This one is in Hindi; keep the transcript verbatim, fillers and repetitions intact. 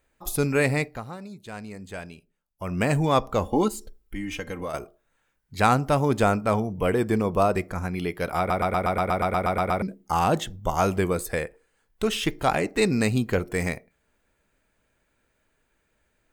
आप सुन रहे हैं कहानी जानी अनजानी और मैं हूं आपका होस्ट पीयूष अग्रवाल। जानता हूं जानता हूं बड़े दिनों बाद एक कहानी लेकर आ रहा। आज बाल दिवस है तो शिकायतें नहीं करते हैं।